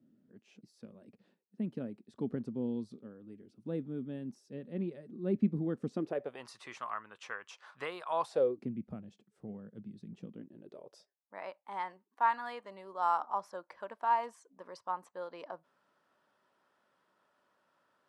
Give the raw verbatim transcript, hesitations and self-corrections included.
So like, think like school principals or leaders of lay movements, and any lay people who work for some type of institutional arm in the church, they also can be punished for abusing children and adults. Right. And finally, the new law also codifies the responsibility of